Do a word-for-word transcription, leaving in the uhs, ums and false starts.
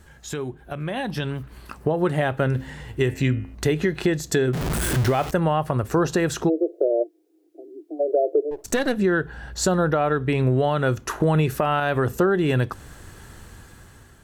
So imagine what would happen if you take your kids to drop them off on the first day of school this fall, and you find out that instead of your son or daughter being one of twenty-five or thirty in a